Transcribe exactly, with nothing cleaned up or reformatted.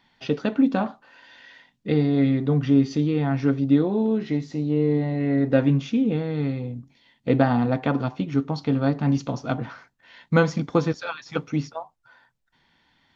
achèterai plus tard. Et donc j'ai essayé un jeu vidéo, j'ai essayé DaVinci et, et ben la carte graphique, je pense qu'elle va être indispensable. Même si le processeur est surpuissant.